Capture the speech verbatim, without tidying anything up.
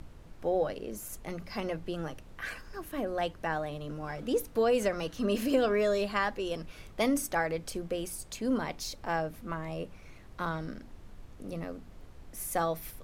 boys and kind of being like, I don't know if I like ballet anymore. These boys are making me feel really happy, and then started to base too much of my, um, you know, self